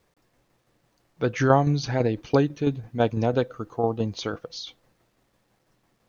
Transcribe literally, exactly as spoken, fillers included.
The drums had a plated magnetic recording surface.